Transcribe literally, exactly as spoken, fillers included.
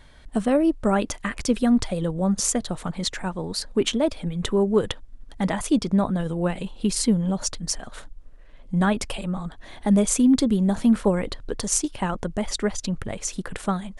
A very bright, active young tailor once set off on his travels, which led him into a wood, and as he did not know the way, he soon lost himself. Night came on, and there seemed to be nothing for it but to seek out the best resting place he could find.